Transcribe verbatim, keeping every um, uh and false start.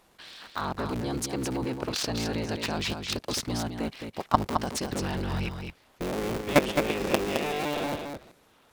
A ve Vodňanském domově pro seniory začal žít před osmi lety po amputaci druhé nohy.